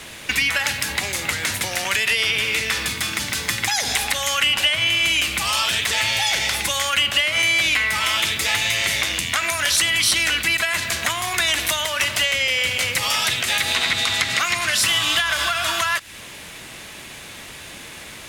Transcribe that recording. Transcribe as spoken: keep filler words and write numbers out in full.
Be back home in forty days. forty days. forty days. forty days. forty days. I'm gonna say she'll be back home in forty days. forty days. I'm gonna send out a worldwide.